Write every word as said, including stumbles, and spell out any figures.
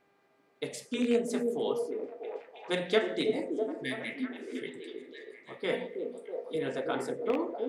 experience a force when kept in a magnetic field. Okay, you know the concept of